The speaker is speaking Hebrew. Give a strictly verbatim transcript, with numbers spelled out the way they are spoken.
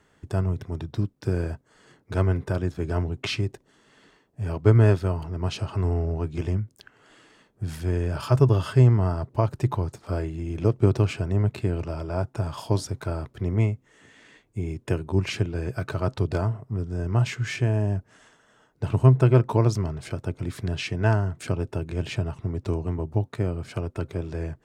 איתנו התמודדות גם מנטלית וגם רגשית, הרבה מעבר למה שאנחנו רגילים. ואחת הדרכים הפרקטיקות והיעילות ביותר שאני מכיר להעלאת החוזק הפנימי, היא תרגול של הכרת תודה, וזה משהו שאנחנו יכולים לתרגל כל הזמן. אפשר לתרגל לפני השינה, אפשר לתרגל שאנחנו מתעוררים בבוקר, אפשר לתרגל